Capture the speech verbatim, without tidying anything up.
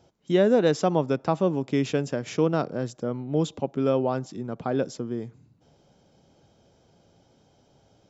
he added that some of the tougher vocations have shown up as the most popular ones in a pilot survey